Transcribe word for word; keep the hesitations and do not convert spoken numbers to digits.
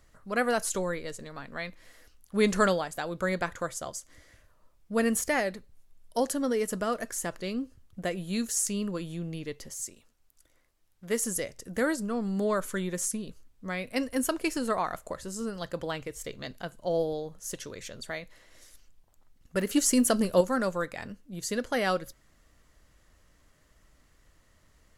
whatever that story is in your mind, right? We internalize that. We bring it back to ourselves. When instead, ultimately, it's about accepting that you've seen what you needed to see. This is it. There is no more for you to see, right? And in some cases there are, of course. This isn't like a blanket statement of all situations, right? But if you've seen something over and over again, you've seen it play out, it's